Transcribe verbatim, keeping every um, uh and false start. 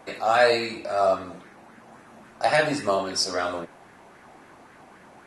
I um, I have these moments around the